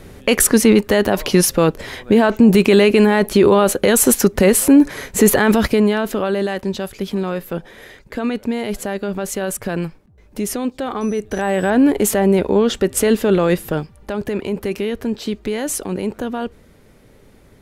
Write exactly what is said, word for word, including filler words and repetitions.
Exklusivität auf Q-Sport. Wir hatten die Gelegenheit, die Uhr als erstes zu testen. Sie ist einfach genial für alle leidenschaftlichen Läufer. Komm mit mir, ich zeige euch, was sie alles kann. Die Suunto Ambit drei Run ist eine Uhr speziell für Läufer. Dank dem integrierten G P S und Intervall